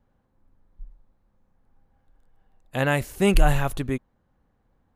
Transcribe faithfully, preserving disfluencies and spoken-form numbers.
And I think I have to be